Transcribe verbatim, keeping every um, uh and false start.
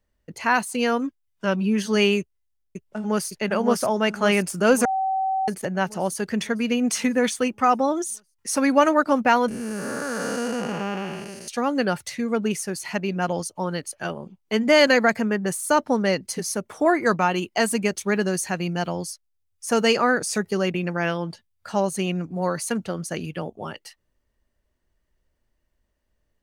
potassium. Um, usually, almost in almost all my clients, those are and that's also contributing to their sleep problems. So we want to work on balance strong enough to release those heavy metals on its own. And then I recommend a supplement to support your body as it gets rid of those heavy metals so they aren't circulating around, causing more symptoms that you don't want.